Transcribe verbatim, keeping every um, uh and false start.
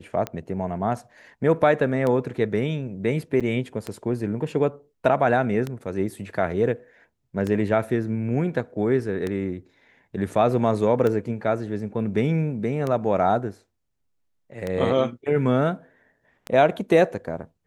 de fato, meter mão na massa. Meu pai também é outro que é bem, bem experiente com essas coisas. Ele nunca chegou a trabalhar mesmo, fazer isso de carreira, mas ele já fez muita coisa. Ele, ele faz umas obras aqui em casa de vez em quando bem, bem elaboradas. É, e Aham. minha irmã é arquiteta, cara.